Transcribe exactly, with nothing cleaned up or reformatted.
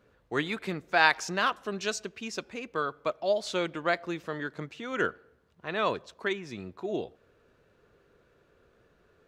where you can fax not from just a piece of paper, but also directly from your computer. I know, it's crazy and cool.